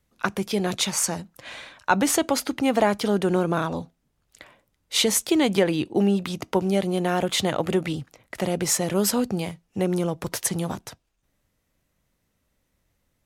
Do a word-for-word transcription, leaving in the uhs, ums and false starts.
A teď je na čase, aby se postupně vrátilo do normálu. Šesti nedělí umí být poměrně náročné období, které by se rozhodně nemělo podceňovat.